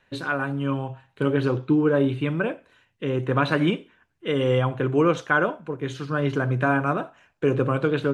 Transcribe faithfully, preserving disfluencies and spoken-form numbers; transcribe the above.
al año, creo que es de octubre a diciembre, eh, te vas allí, eh, aunque el vuelo es caro, porque eso es una isla a mitad de nada, pero te prometo que es lo